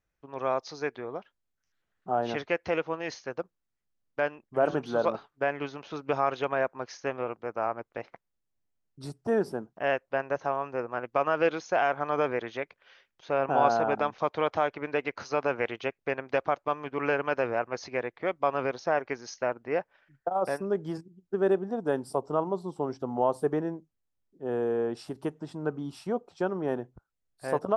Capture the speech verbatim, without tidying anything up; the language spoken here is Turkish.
Bunu rahatsız ediyorlar. Aynen. Şirket telefonu istedim. Ben lüzumsuz, Vermediler mi? ben lüzumsuz bir harcama yapmak istemiyorum dedi Ahmet Bey. Ciddi misin? Evet, ben de tamam dedim. Hani bana verirse Erhan'a da verecek. Bu sefer muhasebeden Ha, fatura takibindeki kıza da verecek. Benim departman müdürlerime de vermesi gerekiyor. Bana verirse herkes ister diye. ya Ben aslında gizli gizli verebilir de hani satın almasın sonuçta. Muhasebenin e, şirket dışında bir işi yok ki canım yani. evet, Satın